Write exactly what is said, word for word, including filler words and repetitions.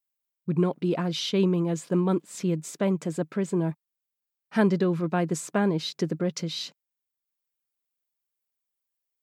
would not be as shaming as the months he had spent as a prisoner, handed over by the Spanish to the British.